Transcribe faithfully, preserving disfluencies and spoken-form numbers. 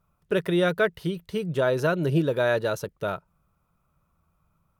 प्रक्रिया का ठीक ठीक जायज़ा नहीं लगाया जा सकता।